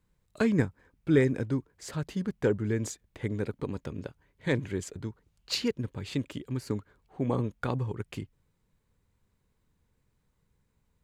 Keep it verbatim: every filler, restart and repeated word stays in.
ꯑꯩꯅ ꯄ꯭ꯂꯦꯟ ꯑꯗꯨ ꯁꯥꯊꯤꯕ ꯇꯔꯕꯨꯂꯦꯟꯁ ꯊꯦꯡꯅꯔꯛꯄ ꯃꯇꯝꯗ ꯍꯦꯟ ꯔꯦꯁꯠ ꯑꯗꯨ ꯆꯦꯠꯅ ꯄꯥꯏꯁꯤꯟꯈꯤ ꯑꯃꯁꯨꯡ ꯍꯨꯃꯥꯡ ꯀꯥꯕ ꯍꯧꯔꯛꯈꯤ ꯫